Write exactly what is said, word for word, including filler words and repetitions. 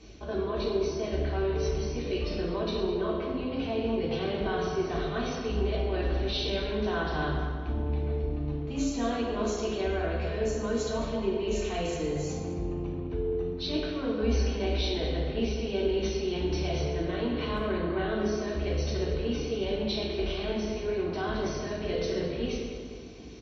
The module's set of code specific to the module not communicating the CAN bus is a high-speed network for sharing data. This diagnostic error occurs most often in these cases. Check for a loose connection at the P C M E C M. Test the main power and ground circuits to the P C M. Check the CAN serial data circuit to the P C M.